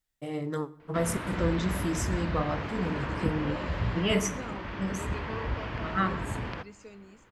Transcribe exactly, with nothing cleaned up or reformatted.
É, não vai ser tão difícil igual a tua, né? Porque eu conheço, Não, mas conheço. você colocou uma Ah, nutricionista